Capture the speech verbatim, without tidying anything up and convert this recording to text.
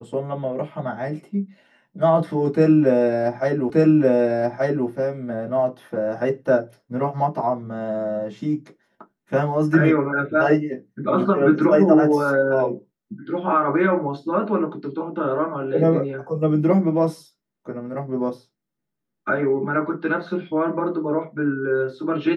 أسوان لما بروحها مع عيلتي نقعد في اوتيل آه، حلو اوتيل آه، حلو فاهم، آه، نقعد في حتة، نروح مطعم آه، شيك. فاهم قصدي؟ مش ايوه، ما انا فاهم. زي انتوا مش اصلا مش زي طلعت بتروحوا آه، الصحاب. بتروحوا عربيه ومواصلات ولا كنتوا بتروحوا طيران ولا ايه كنا الدنيا؟ كنا بنروح بباص كنا بنروح بباص. ايوه، ما انا كنت نفس الحوار برضو، بروح بالسوبر جيت.